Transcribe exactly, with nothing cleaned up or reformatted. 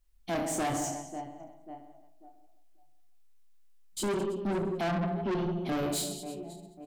excess, G U M P H,